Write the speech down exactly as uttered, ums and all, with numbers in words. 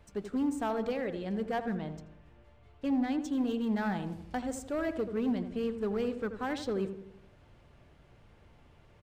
between Solidarity and the government. In nineteen eighty-nine, a historic agreement paved the way for partially